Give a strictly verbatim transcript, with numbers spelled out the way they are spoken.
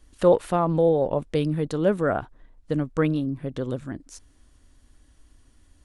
thought far more of being her deliverer than of bringing her deliverance.